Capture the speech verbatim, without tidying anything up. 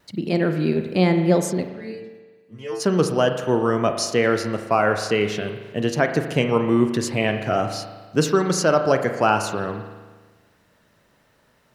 to be interviewed, and Nielsen agreed. Nielsen was led to a room upstairs in the fire station, and Detective King removed his handcuffs. This room was set up like a classroom.